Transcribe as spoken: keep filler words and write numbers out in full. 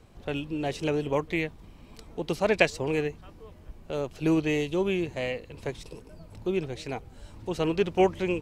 national level ਦੀ laboratory है ਉੱਥੋਂ ਸਾਰੇ ਟੈਸਟ ਹੋਣਗੇ ਦੇ फ्लू ਦੇ जो भी है इन्फेक्शन कोई भी इन्फेक्शन आ वो सानू दी रिपोर्टिंग